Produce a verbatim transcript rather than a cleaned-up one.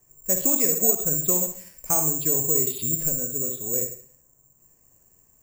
在缩减的过程中，他们就会形成了这个所谓